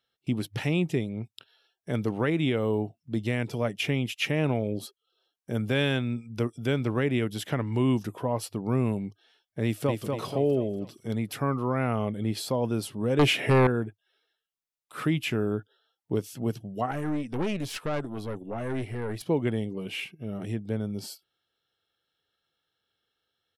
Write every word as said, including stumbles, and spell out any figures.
he was painting and the radio began to like change channels. And then the, then the radio just kind of moved across the room and he felt, he felt cold felt, felt. and he turned around and he saw this reddish haired creature with, with wiry, the way he described it was like wiry hair. He spoke good English. You know, he had been in this.